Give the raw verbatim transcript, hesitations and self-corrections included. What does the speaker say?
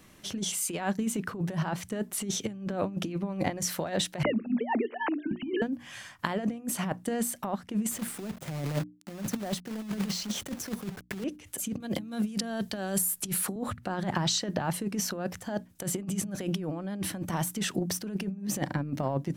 sehr risikobehaftet, sich in der Umgebung eines Feuerspeichers. Allerdings hat es auch gewisse Vorteile. Wenn man zum Beispiel in der Geschichte zurückblickt, sieht man immer wieder, dass die fruchtbare Asche dafür gesorgt hat, dass in diesen Regionen fantastisch Obst- oder Gemüseanbau betrieben